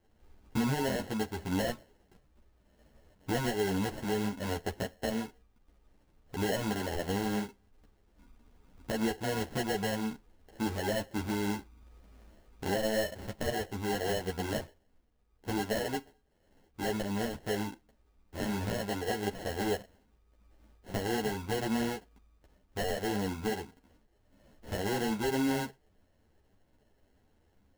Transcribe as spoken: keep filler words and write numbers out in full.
من هنا أحبتي في الله ينبغي للمسلم أن يتفتن لأمر العظيم قد يكون سببا في هلاكه وخسارته والعياذ بالله. فلذلك لمن يغفل عن هذا العذر الصغير صغير الجرم وعظيم الجرم. صغير الجرم